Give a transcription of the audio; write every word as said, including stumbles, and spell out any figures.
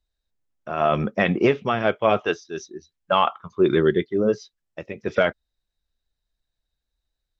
Um, and if my hypothesis is not completely ridiculous, I think the fact